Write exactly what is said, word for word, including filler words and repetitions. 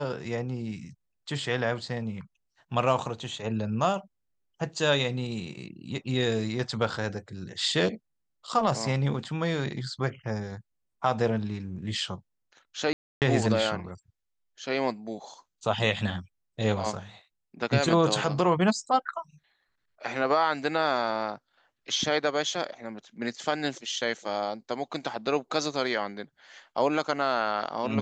يعني تشعل عاوتاني مرة أخرى، تشعل النار حتى يعني ي- ي- يطبخ هذاك الشاي. خلاص اه، يعني، وثم يصبح آه، حاضرا لل- للشرب، شاي مطبوخ جاهزا ده يعني، للشرب. شاي مطبوخ. صحيح، نعم. ايوه اه، صحيح. ده جامد ده انتوا والله. تحضروا بنفس الطريقة؟ احنا بقى عندنا الشاي ده باشا، احنا بت- بنتفنن في الشاي، فانت ممكن تحضره بكذا طريقة عندنا. اقول لك انا اقول مم.